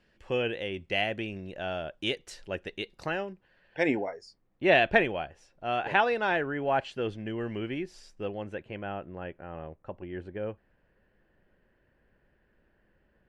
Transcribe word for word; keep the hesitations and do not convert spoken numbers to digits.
put a dabbing uh, It, like the It clown. Pennywise. Yeah, Pennywise. Uh, yeah. Hallie and I rewatched those newer movies, the ones that came out in, like, I don't know, a couple years ago.